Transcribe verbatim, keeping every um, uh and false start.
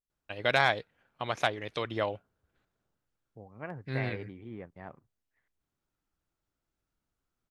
ไหนก็ได้เอามาใส่อยู่ในตัวเดียวโหงั้นก็น่าสนใจอืมดีพี่แบบเนี้ย